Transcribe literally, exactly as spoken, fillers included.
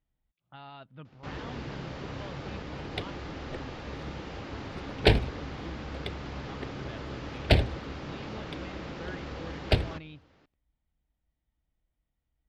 Uh, the Browns and the football team are not Cleveland wins thirty-four to twenty.